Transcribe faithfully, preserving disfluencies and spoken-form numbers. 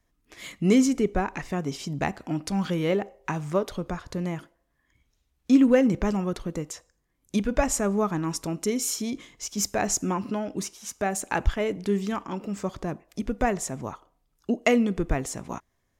N'hésitez pas à faire des feedbacks en temps réel à votre partenaire. Il ou elle n'est pas dans votre tête. Il ne peut pas savoir à l'instant T si ce qui se passe maintenant ou ce qui se passe après devient inconfortable. Il ne peut pas le savoir. Ou elle ne peut pas le savoir.